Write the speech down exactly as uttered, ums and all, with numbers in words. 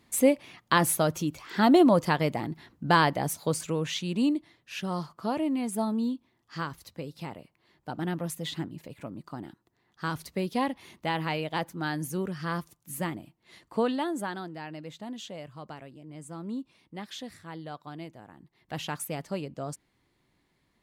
سه. اساتید همه معتقدن بعد از خسرو شیرین شاهکار نظامی هفت پیکره و منم راستش همین فکر رو میکنم. هفت پیکر در حقیقت منظور هفت زنه. کلاً زنان در نوشتن شعرها برای نظامی نقش خلاقانه دارن و شخصیت‌های داستان